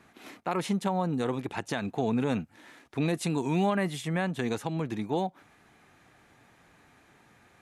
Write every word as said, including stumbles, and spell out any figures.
따로 신청은 여러분께 받지 않고 오늘은 동네 친구 응원해 주시면 저희가 선물 드리고